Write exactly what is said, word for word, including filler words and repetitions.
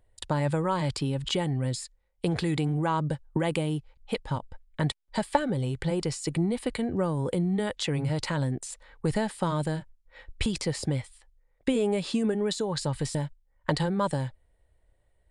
by a variety of genres, including rub, reggae, hip-hop, and her family played a significant role in nurturing her talents, with her father, Peter Smith, being a human resource officer, and her mother,